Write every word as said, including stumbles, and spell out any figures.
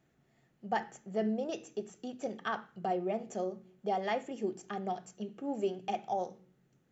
but the minute it's eaten up by rental their livelihoods are not improving at all